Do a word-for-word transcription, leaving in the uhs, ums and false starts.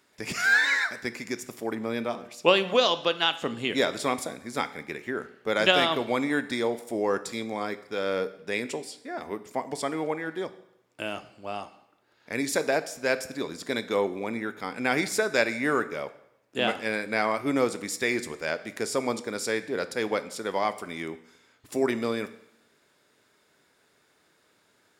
I think, I think he gets the forty million dollars. Well, he will, but not from here. Yeah, that's what I'm saying. He's not going to get it here. But I no. think a one-year deal for a team like the the Angels, yeah, we'll sign him a one-year deal. Yeah, wow. And he said that's that's the deal. He's going to go one-year con- Now, he said that a year ago. Yeah. And now, who knows if he stays with that, because someone's going to say, dude, I'll tell you what, instead of offering you forty million dollars